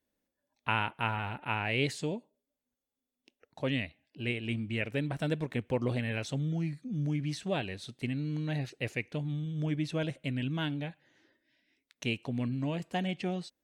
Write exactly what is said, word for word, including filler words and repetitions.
a, a, a eso, coño, le, le invierten bastante porque por lo general son muy, muy visuales. Tienen unos efectos muy visuales en el manga que como no están hechos